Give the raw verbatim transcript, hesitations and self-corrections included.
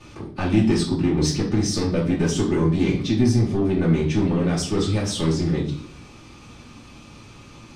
Ali descobrimos que a pressão da vida sobre o ambiente desenvolve na mente humana as suas reações em mente.